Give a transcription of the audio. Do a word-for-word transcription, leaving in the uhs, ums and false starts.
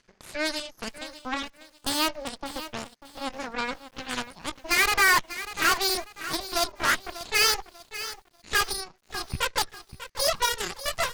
through these sections for and make a history in the world around you. It's not about having a big rocket science, having a perfect, even, even